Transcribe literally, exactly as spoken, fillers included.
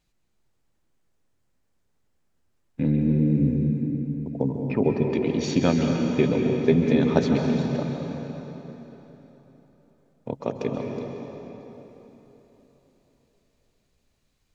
うーん。この今日出てる石神っていうのも全然初めて聞いた。若手なんで。